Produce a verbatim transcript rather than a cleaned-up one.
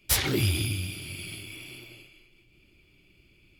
Flee.